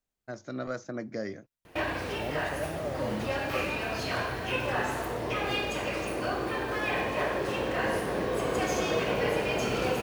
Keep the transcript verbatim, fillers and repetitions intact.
هستنى بقى السنة الجاية. انا بصراحه